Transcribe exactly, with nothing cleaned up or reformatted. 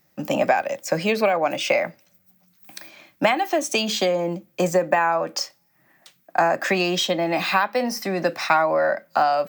something about it. So here's what I want to share. Manifestation is about uh, creation, and it happens through the power of